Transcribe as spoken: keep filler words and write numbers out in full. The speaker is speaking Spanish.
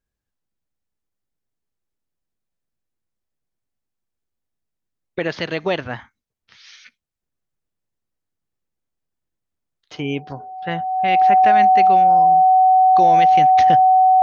Pero se recuerda. Sí, pues, exactamente como, como me siento.